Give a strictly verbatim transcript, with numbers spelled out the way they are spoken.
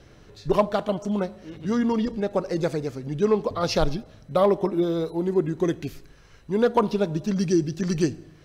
du xam kàttam fu mu ne. yooyu noonu yëpp nekkoon ay jafe-jafe ñu jëloon ko en charge dans le au niveau du collectif ñu nekkoon ci nag di ci liggéey di ci liggéey.